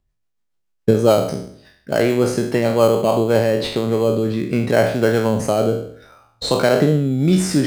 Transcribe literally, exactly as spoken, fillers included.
Exato. Aí você tem agora o Pablo Verrete, que é um jogador de, entre aspas, idade avançada. Só o cara tem um míssil